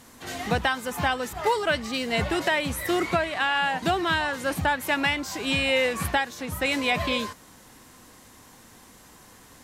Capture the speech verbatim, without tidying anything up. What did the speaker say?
Бо там залишилось пол родини, тут із Суркою, а вдома залишився менш і старший син, який